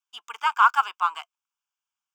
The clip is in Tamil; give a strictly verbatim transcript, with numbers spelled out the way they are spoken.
இப்படித்தான் காக்கா வைப்பாங்க.